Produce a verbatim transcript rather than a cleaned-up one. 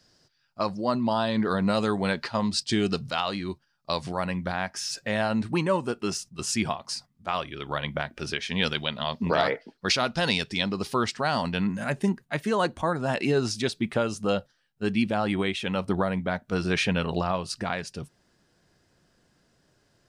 of one mind or another when it comes to the value of running backs. And we know that this, the Seahawks value the running back position. You know, they went out and right. got Rashad Penny at the end of the first round. And I think, I feel like part of that is just because the, the devaluation of the running back position, it allows guys to